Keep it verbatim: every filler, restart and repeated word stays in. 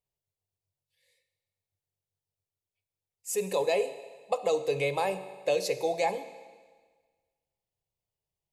Xin cậu đấy, bắt đầu từ ngày mai, tớ sẽ cố gắng.